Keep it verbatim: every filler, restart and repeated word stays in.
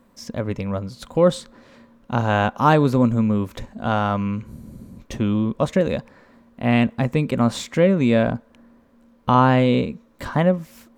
everything runs its course. Uh, I was the one who moved um, to Australia. And I think in Australia, I kind of